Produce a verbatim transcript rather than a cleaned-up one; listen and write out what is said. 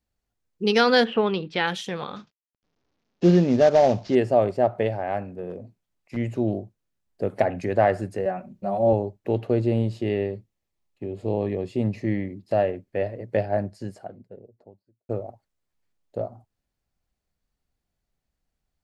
你刚刚在说你家是吗？就是你再帮我介绍一下北海岸的居住的感觉大概是这样，然后多推荐一些，比如说有兴趣在北海北海岸自产的投资客啊，对啊。